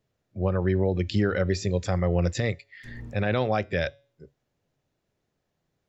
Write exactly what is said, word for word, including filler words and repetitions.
want to reroll the gear every single time I want to tank. And I don't like that.